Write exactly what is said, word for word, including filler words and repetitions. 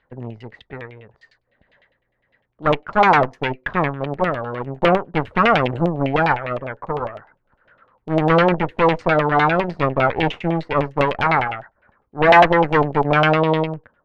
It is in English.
in these experiences. Like clouds, they come and go and don't define who we are at our core. We learn to face our lives and our issues as they are, rather than denying